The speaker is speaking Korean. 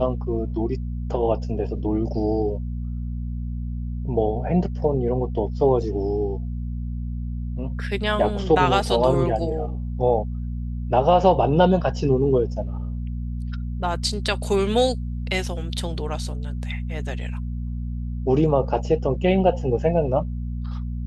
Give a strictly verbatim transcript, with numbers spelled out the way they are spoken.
그 놀이터 같은 데서 놀고, 뭐 핸드폰 이런 것도 없어가지고, 응? 그냥 약속 뭐 나가서 정하는 게 아니라, 놀고. 어, 나가서 만나면 같이 노는 거였잖아. 나 진짜 골목에서 엄청 놀았었는데, 애들이랑. 우리 막 같이 했던 게임 같은 거 생각나?